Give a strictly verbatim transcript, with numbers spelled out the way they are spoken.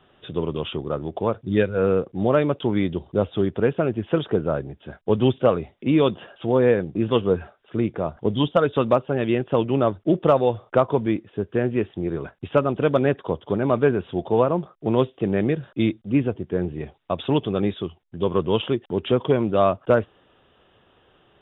su dobrodošli u grad Vukovar, jer e, mora imati u vidu da su i predstavnici srpske zajednice odustali i od svoje izložbe slika, odustali su od bacanja vijenca u Dunav upravo kako bi se tenzije smirile. I sad nam treba netko tko nema veze s Vukovarom unositi nemir i dizati tenzije. Apsolutno da nisu dobrodošli. Očekujem da taj